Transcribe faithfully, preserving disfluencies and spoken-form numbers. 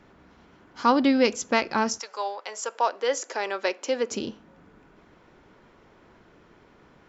How do you expect us to go and support this kind of activity?